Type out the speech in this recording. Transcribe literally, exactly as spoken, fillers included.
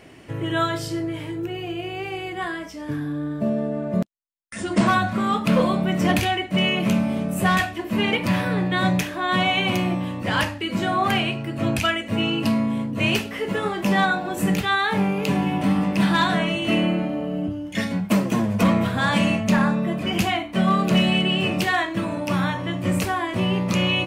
रोशन है मेरा जहां। सुबह को खूब झगड़ते साथ फिर खाना खाए, डांट जो एक को पड़ती देख दो जा मुस्काए। भाई ओ भाई ताकत है तो मेरी जानू आदत सारी तेरी।